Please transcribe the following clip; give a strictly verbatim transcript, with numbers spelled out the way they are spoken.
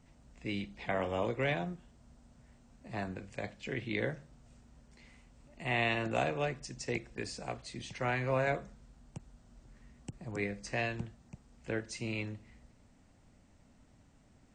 the parallelogram and the vector here. And I like to take this obtuse triangle out, and we have ten, thirteen,